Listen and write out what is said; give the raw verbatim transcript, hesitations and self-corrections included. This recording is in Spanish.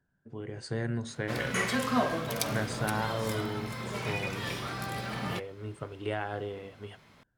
Podría ser, no sé, un asado con eh, mis familiares, mis